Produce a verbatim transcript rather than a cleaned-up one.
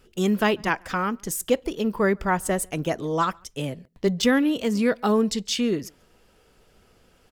invite dot com to skip the inquiry process and get locked in. The journey is your own to choose.